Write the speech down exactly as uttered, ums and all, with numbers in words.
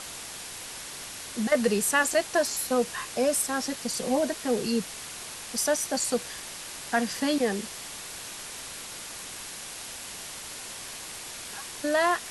بدري الساعة ستة الصبح. ايه الساعة ستة الصبح؟ هو ده التوقيت، الساعة ستة الصبح حرفيا. لا